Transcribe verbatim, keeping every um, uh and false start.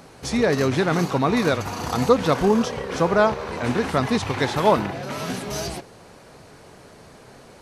Sia lleugerament com a líder, amb dotze punts sobre Enric Francisco, que és segon.